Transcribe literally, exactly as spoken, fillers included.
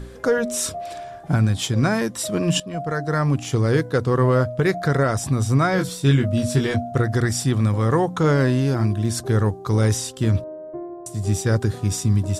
Кажется, а начинает сегодняшнюю программу человек, которого прекрасно знают все любители прогрессивного рока и английской рок-классики шестидесятых и семидесятых